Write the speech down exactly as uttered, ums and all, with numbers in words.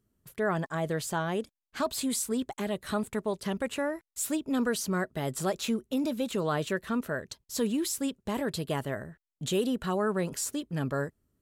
on either side helps you sleep at a comfortable temperature. Sleep Number Smart Beds let you individualize your comfort so you sleep better together. J D Power ranks Sleep Number